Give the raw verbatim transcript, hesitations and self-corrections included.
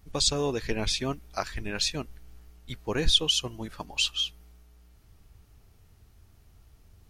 Han pasado de generación a generación y por eso son muy famosos.